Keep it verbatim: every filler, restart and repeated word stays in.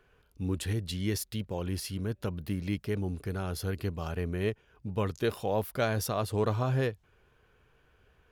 مجھے جی S T policy میں تبدیلی کے ممکنہ اثر کے بارے میں بڑھتے خوف کا احساس ہو رہا ہے۔